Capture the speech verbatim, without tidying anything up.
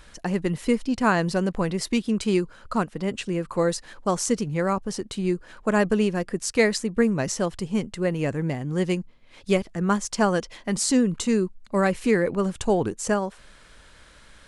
I have been fifty times on the point of speaking to you, confidentially of course, while sitting here opposite to you, what I believe I could scarcely bring myself to hint to any other man living. Yet I must tell it, and soon too, or I fear it will have told itself.